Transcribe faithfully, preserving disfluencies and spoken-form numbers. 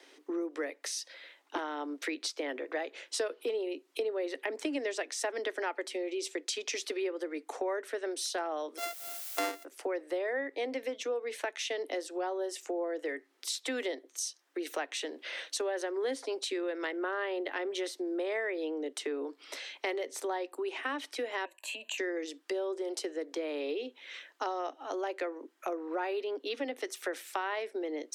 rubrics um, for each standard, right? So any, anyways, I'm thinking there's like seven different opportunities for teachers to be able to record for themselves for their individual reflection as well as for their students' reflection. So as I'm listening to you in my mind, I'm just marrying the two. And it's like we have to have teachers build into the day uh, like a, a writing, even if it's for five minutes,